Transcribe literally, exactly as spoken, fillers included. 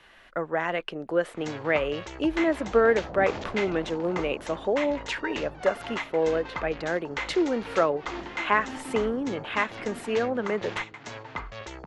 erratic and glistening ray, even as a bird of bright plumage illuminates a whole tree of dusky foliage by darting to and fro, half seen and half concealed amid the